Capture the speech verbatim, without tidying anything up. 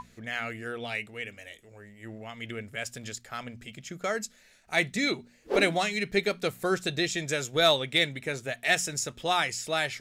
Now you're like, wait a minute, you want me to invest in just common Pikachu cards? I do, but I want you to pick up the first editions as well, again, because the essence supply slash